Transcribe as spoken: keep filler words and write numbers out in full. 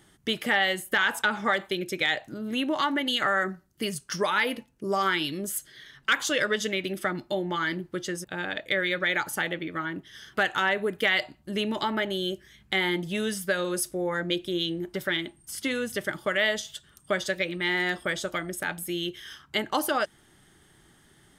because that's a hard thing to get. Limu ameni are these dried limes, actually originating from Oman, which is an area right outside of Iran. But I would get limu ameni and use those for making different stews, different khoresht, khoresht qiymeh, khoresht qarm sabzi, and also